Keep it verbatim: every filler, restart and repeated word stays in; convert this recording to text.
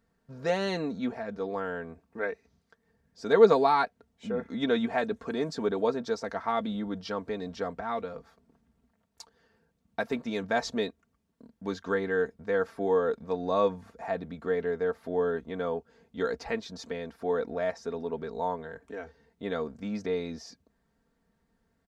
then you had to learn. Right. So there was a lot, sure. you know, you had to put into it. It wasn't just like a hobby you would jump in and jump out of. I think the investment was greater, therefore the love had to be greater, therefore, you know, your attention span for it lasted a little bit longer. Yeah. You know, these days,